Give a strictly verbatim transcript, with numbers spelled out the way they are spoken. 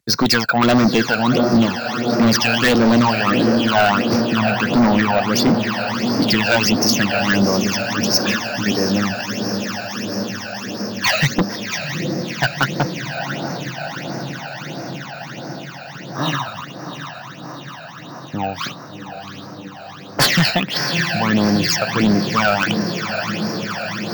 ¿Escuchas como la mente está hablando? No, no es que verle la novia, la, la mente de tu novio o algo así, y quieres saber si te está engañando o algo así, entonces diles no. No. Bueno, esta polémica